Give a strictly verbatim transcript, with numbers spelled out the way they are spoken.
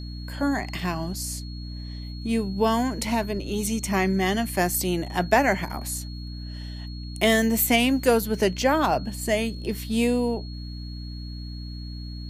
current house, you won't have an easy time manifesting a better house. And the same goes with a job. Say if you